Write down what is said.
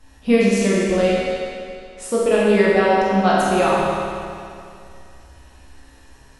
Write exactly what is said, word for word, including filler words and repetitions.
Here's a sturdy blade. Slip it under your belt and let's be off.